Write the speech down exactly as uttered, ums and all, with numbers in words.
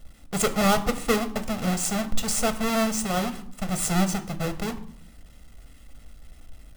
Is it not the fate of the innocent to suffer in this life for the sins of the wicked?